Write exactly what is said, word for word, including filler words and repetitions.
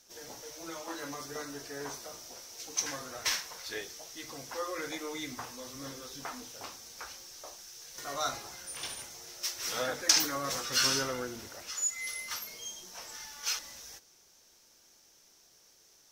en una olla más grande que esta, mucho más grande. Sí. Y con fuego le di lo mismo, más o menos así como está. La barra. Ah. Acá tengo una barra, que no ya la voy a indicar.